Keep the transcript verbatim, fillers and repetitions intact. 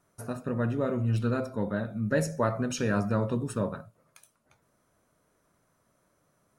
Miasta wprowadziła również dodatkowe, bezpłatne przejazdy autobusowe